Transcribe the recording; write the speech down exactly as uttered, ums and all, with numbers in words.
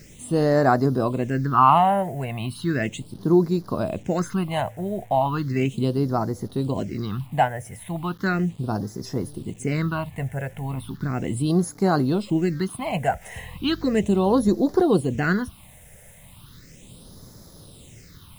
Radio Beograda dva u emisiju Večice drugi, koja je poslednja u ovoj dve hiljade dvadesetoj godini. Danas je subota, dvadeset šesti decembar, temperature su prave zimske, ali još uvek bez snega. Iako meteorolozi upravo za danas